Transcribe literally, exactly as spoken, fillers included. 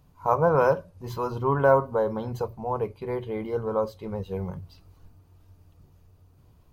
However, this was ruled out by means of more accurate radial velocity measurements.